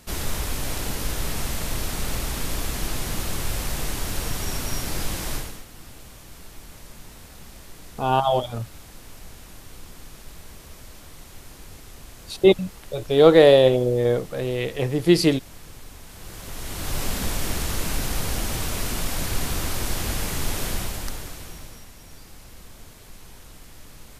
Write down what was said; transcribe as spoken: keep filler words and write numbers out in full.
Ah, bueno. Sí, pues te digo que eh, es difícil.